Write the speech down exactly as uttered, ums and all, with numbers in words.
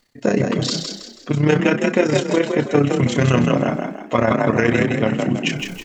Y pues, pues me platicas después que todo funciona para, para correr y llegar mucho.